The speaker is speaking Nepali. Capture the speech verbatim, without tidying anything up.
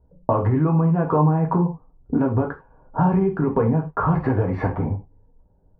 अघिल्लो महिना कमाएको लगभग हरेक रुपैयाँ खर्च गरिसकेँ।